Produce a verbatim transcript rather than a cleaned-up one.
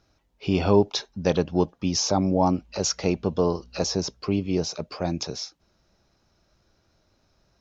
He hoped that it would be someone as capable as his previous apprentice.